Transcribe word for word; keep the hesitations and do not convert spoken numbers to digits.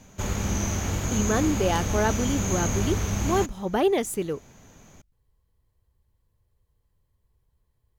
ইমান বেয়া কৰা বুলি হোৱা বুলি মই ভবাই নাছিলোঁ।